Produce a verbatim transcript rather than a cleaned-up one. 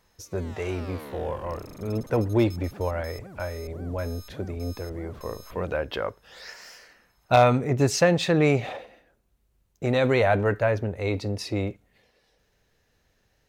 The day before or the week before I, I went to the interview for, for that job. Um, it's essentially, in every advertisement agency,